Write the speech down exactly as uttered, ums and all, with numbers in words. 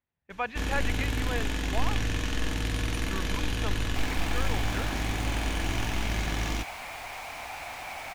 If I just had to get you in swap to remove some external dirt.